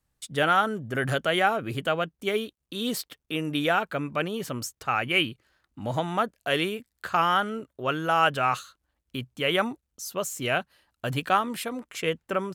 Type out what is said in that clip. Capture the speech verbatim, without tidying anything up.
जनान् दृढतया विहितवत्यै ईस्ट् इण्डियाकम्पनीसंस्थायै मुहम्मद् अली खान्वल्लाजाह् इत्ययं स्वस्य अधिकांशं क्षेत्रं